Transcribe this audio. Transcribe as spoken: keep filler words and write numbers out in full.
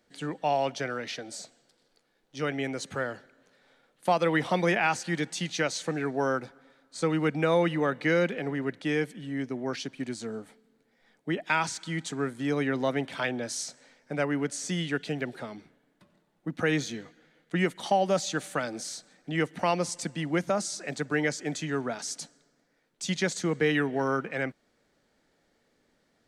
through all generations. Join me in this prayer. Father, we humbly ask you to teach us from your word so we would know you are good and we would give you the worship you deserve. We ask you to reveal your loving kindness and that we would see your kingdom come. We praise you, for you have called us your friends, and you have promised to be with us and to bring us into your rest. Teach us to obey your word and